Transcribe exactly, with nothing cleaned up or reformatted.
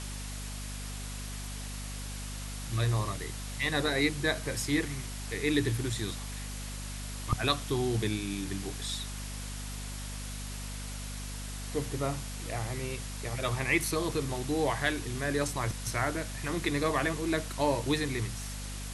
الله ينور عليك. هنا بقى يبدأ تأثير قلة الفلوس يظهر وعلاقته بال... بالبؤس. شفت بقى؟ يعني يعني لو هنعيد صياغة الموضوع، هل المال يصنع السعادة؟ احنا ممكن نجاوب عليه ونقول لك اه within limits.